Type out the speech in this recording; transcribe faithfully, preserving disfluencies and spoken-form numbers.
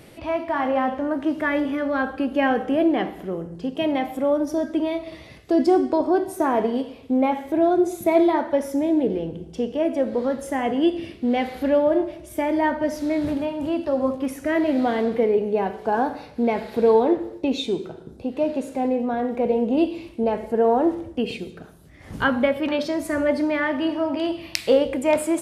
है, कार्यात्मक इकाई है वो आपकी क्या होती है, नेफ्रॉन। ठीक है, नेफ्रॉन्स होती हैं। तो जब बहुत सारी नेफ्रॉन सेल आपस में मिलेंगी, ठीक है, जब बहुत सारी नेफ्रॉन सेल आपस में मिलेंगी तो वो किसका निर्माण करेंगी, आपका नेफ्रॉन टिश्यू का। ठीक है, किसका निर्माण करेंगी, नेफ्रॉन टिश्यू का। अब डेफिनेशन समझ में आ गई होगी। एक जैसे